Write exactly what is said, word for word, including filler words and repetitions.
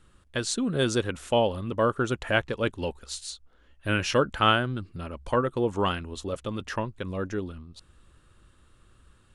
As soon as it had fallen, the barkers attacked it like locusts, and in a short time not a particle of rind was left on the trunk and larger limbs.